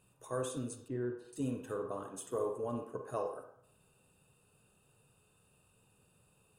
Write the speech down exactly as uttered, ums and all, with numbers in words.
Parsons geared steam turbines drove one propeller.